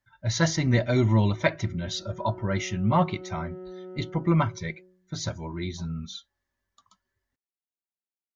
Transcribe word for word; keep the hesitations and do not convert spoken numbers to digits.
assessing the overall effectiveness of Operation Market Time is problematic for several reasons.